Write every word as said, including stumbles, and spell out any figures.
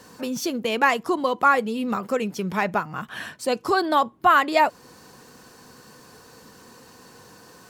面性地歹，困无饱，你嘛可能真歹放啊。所以困哦饱，你要